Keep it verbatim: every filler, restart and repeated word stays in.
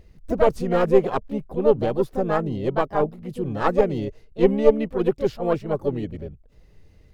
বুঝতে পারছি না যে আপনি কোনো ব্যবস্থা না নিয়ে বা কাউকে কিছু না জানিয়ে এমনি এমনি প্রজেক্টের সময়সীমা কমিয়ে দিলেন।